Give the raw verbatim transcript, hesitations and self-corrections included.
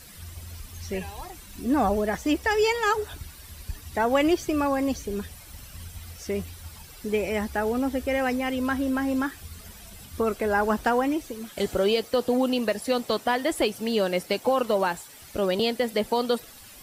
Sí. ¿Pero ahora? No, ahora sí está bien el agua. Está buenísima, buenísima. Sí. De, hasta uno se quiere bañar y más y más y más, porque el agua está buenísima. El proyecto tuvo una inversión total de seis millones de córdobas, provenientes de fondos